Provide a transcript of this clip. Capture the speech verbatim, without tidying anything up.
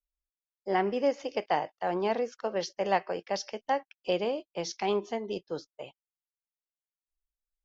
Lanbide heziketa eta oinarrizko bestelako ikasketak ere eskaintzen dituzte.